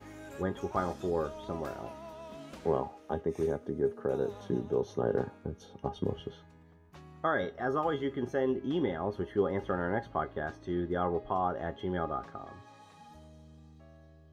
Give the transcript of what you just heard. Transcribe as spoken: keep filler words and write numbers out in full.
went to a Final Four somewhere else. Well, I think we have to give credit to Bill Snyder. It's osmosis. All right. As always, you can send emails, which we will answer on our next podcast, to the audible pod at gmail dot com.